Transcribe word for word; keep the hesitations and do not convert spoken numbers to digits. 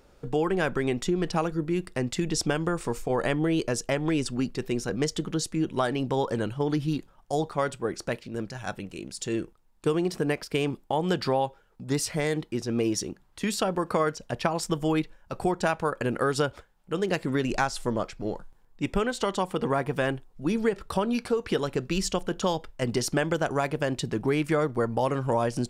Boarding, I bring in two Metallic Rebuke and two Dismember for four Emery, as Emery is weak to things like Mystical Dispute, Lightning Bolt, and Unholy Heat, all cards we're expecting them to have in games two. Going into the next game, on the draw, this hand is amazing. Two sideboard cards, a Chalice of the Void, a Core Tapper, and an Urza. I don't think I can really ask for much more. The opponent starts off with a Ragavan. We rip Cornucopia like a beast off the top and dismember that Ragavan to the graveyard where Modern Horizons